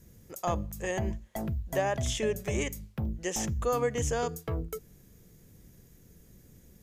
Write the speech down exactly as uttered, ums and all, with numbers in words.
up, and that should be it. Just cover this up